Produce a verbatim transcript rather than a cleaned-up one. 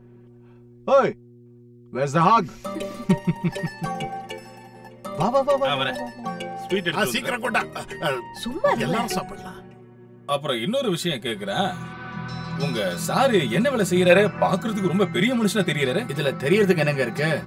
Hey, where's the hug? Va va va va. Sweet எடுத்து. ஆ சீக்கிரம் கொண்டா. சும்மா எல்லாரும் சாப்பிடலாம். அப்புறம் இன்னொரு விஷயம் கேக்குறேன். உங்க சாரு என்ன வேலை செய்யறாரு? பாக்குறதுக்கு ரொம்ப பெரிய மனுஷனா தெரியறாரு. இதுல தெரியறதுக்கு என்னங்க இருக்கு?